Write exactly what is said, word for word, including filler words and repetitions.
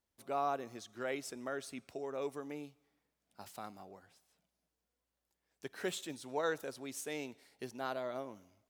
of God and His grace and mercy poured over me, I find my worth. The Christian's worth, as we sing, is not our own.